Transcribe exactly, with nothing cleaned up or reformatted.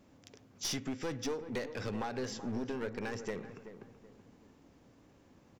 She preferred jokes that her mothers wouldn't recognise them.